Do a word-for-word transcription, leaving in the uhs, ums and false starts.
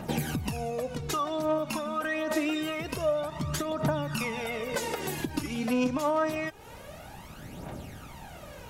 মুক্ত করে দিয়ে তথ্যটাকে বিনিময়ে